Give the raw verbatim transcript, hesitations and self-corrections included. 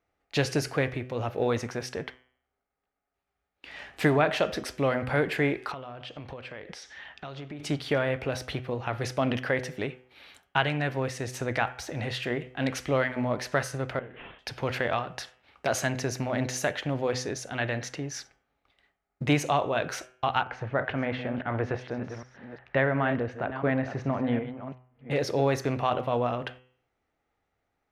just as queer people have always existed. Through workshops exploring poetry, collage and portraits, L G B T Q I A plus people have responded creatively, adding their voices to the gaps in history and exploring a more expressive approach to portrait art that centres more intersectional voices and identities. These artworks are acts of reclamation and resistance. They remind us that queerness is not new. It has always been part of our world.